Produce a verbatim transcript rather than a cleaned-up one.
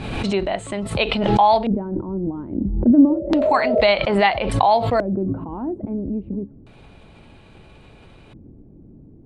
to do this since it can all be done online. But the most important bit is that it's all for a good cause and you should be